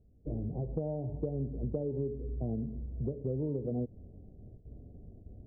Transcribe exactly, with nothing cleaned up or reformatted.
Um, I saw James and David, um, they're all of an